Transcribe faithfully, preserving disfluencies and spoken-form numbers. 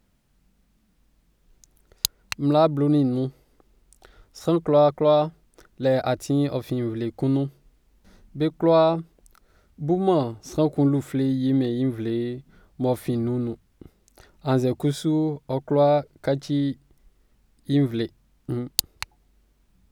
Mlabluninu sankloa-kloa lɛ a tin ɔfin vəle kunu. Be kloa buma sankun lufle yime yin vəle mɔfin nunu. Anzɛ kusu ɔkloa kaci yin vəle.